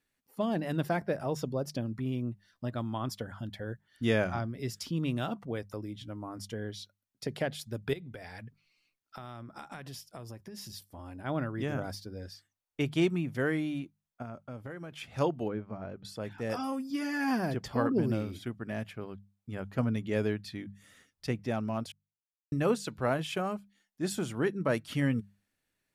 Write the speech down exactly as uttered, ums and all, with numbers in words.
fun. And the fact that Elsa Bloodstone, being like a monster hunter, yeah, um, is teaming up with the Legion of Monsters to catch the big bad. Um, I, I just, I was like, this is fun. I want to read yeah. the rest of this. It gave me very, uh, uh, very much Hellboy vibes, like that. Oh yeah, Department totally. of Supernatural, you know, coming together to take down monsters. No surprise, Shoff. This was written by Kieran.